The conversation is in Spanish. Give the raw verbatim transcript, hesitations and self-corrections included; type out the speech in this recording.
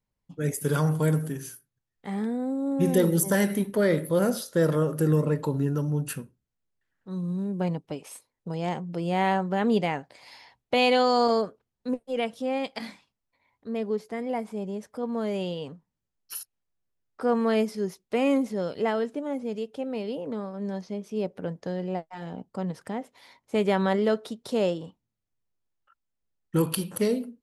Las historias son fuertes. Si te Ah, gusta ese tipo de cosas, te, ro- te lo recomiendo mucho. mm, bueno, pues voy a, voy a, voy a mirar. Pero mira que ay, me gustan las series como de, como de suspenso. La última serie que me vi, no, no sé si de pronto la conozcas, se llama Loki K. Loki K.